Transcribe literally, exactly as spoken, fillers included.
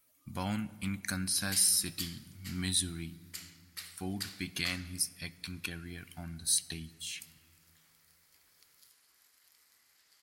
Born in Kansas City, Missouri, Ford began his acting career on the stage.